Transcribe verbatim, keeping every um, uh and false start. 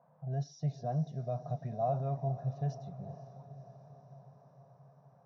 Lässt sich Sand über Kapillarwirkung verfestigen.